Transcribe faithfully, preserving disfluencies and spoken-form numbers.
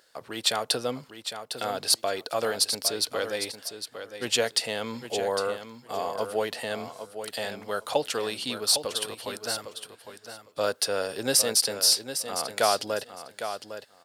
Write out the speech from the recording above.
reach out to them, reach out to them, uh, despite other uh, instances despite where other they instances where they reject him reject or, him uh, or avoid him, uh, avoid and him, where culturally he was supposed to avoid them. But uh, in this but, instance, uh, in this instance uh, God led uh, God led